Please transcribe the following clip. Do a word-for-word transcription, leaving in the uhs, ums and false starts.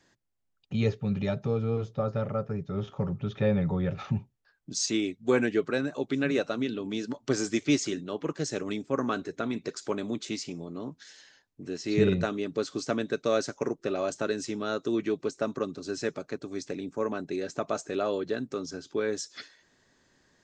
y expondría a todos esos- todas las ratas y todos los corruptos que hay en el gobierno. Sí, bueno, yo pre- opinaría también lo mismo. Pues es difícil, ¿no? Porque ser un informante también te expone muchísimo, ¿no? Es decir, Sí, también pues justamente toda esa corruptela va a estar encima tuyo, pues tan pronto se sepa que tú fuiste el informante y ya destapaste la olla, entonces pues